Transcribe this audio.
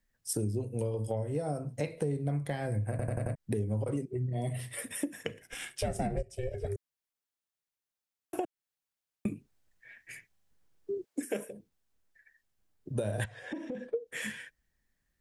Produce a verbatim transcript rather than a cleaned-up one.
sử dụng ờ, gói ờ, ét tê năm k chẳng hạn để mà gọi điện về nhà. Chi phí. Sẵn nhất chế. Để